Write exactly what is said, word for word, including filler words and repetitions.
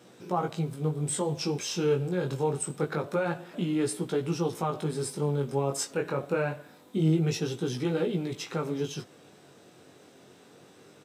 Parking w Nowym Sączu przy dworcu P K P i jest tutaj duża otwartość ze strony władz P K P i myślę, że też wiele innych ciekawych rzeczy.